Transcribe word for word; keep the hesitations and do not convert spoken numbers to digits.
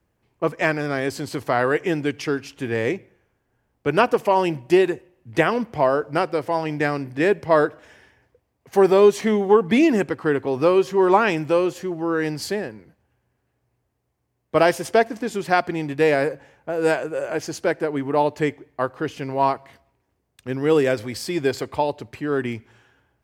of Ananias and Sapphira in the church today, but not the falling dead down part, not the falling down dead part for those who were being hypocritical, those who were lying, those who were in sin. But I suspect if this was happening today, I, uh, I suspect that we would all take our Christian walk and really, as we see this, a call to purity